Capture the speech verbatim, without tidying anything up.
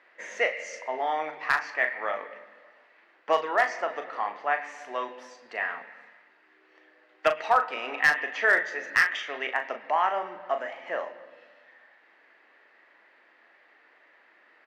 sits along Paskek Road, but the rest of the complex slopes down. The parking at the church is actually at the bottom of a hill.